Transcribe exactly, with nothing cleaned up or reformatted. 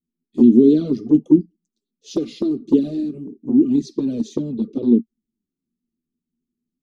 Il voyage beaucoup, cherchant pierres ou inspiration de par le